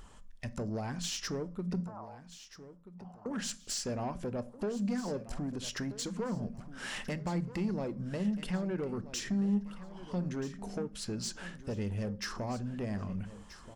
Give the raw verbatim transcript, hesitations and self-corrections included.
At the last stroke of the bell, the horse set off at a full gallop through the streets of Rome, and by daylight men counted over two hundred corpses that it had trodden down.